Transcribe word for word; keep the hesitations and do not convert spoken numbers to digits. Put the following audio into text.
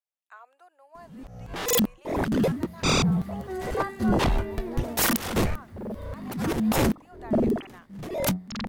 ᱟᱢ ᱫᱚ ᱱᱚᱣᱟ